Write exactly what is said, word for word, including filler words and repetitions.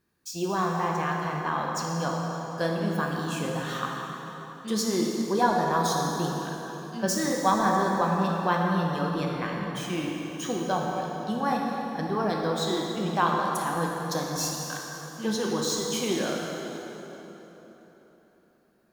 希望大家看到精油跟预防医学的好，就是不要等到生病了。可是往往这个观念观念有点难去触动人，因为很多人都是遇到了才会珍惜嘛，就是我失去了